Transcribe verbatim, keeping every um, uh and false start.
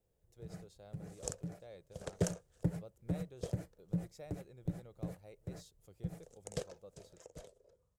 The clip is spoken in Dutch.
twist tussen hem en die autoriteiten. Maar wat mij dus, wat ik zei net in het begin ook al, hij is vergiftigd, of in ieder geval dat is het